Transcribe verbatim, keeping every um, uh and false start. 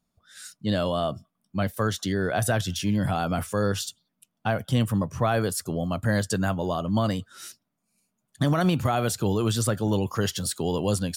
you know, uh, my first year, that's actually junior high. My first, I came from a private school. My parents didn't have a lot of money. And when I mean private school, it was just like a little Christian school. It wasn't